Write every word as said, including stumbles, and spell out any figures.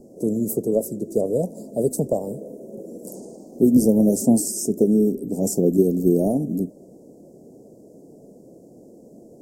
de nuit photographique de Pierre Vert avec son parrain. Oui, nous avons la chance cette année, grâce à la D L V A, de